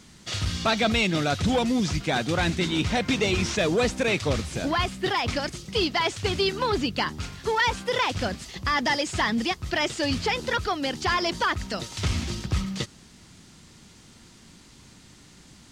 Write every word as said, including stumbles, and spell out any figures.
Paga meno la tua musica durante gli Happy Days West Records. West Records ti veste di musica. West Records ad Alessandria presso il centro commerciale Pacto.